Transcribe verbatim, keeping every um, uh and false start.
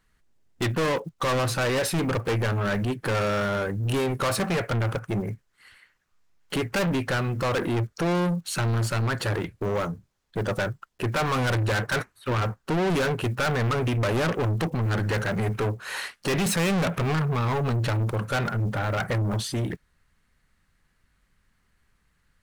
Itu kalau saya sih berpegang lagi ke game. Kalau saya punya pendapat gini, kita di kantor itu sama-sama cari uang, gitu kan. Kita mengerjakan sesuatu yang kita memang dibayar untuk mengerjakan itu. Jadi saya nggak pernah mau mencampurkan antara emosi